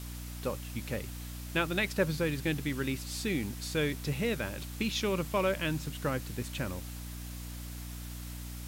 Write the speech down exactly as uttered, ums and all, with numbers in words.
dot U K. Now, the next episode is going to be released soon, so to hear that, be sure to follow and subscribe to this channel.